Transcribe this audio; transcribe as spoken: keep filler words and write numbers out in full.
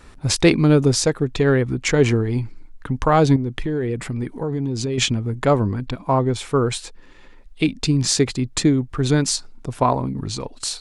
A statement of the Secretary of the Treasury, comprising the period from the organization of the government to August first, eighteen sixty-two, presents the following results.